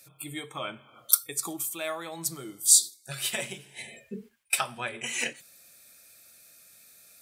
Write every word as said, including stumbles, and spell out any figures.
I'll give you a poem. It's called Flareon's Moves. Okay. Can't wait.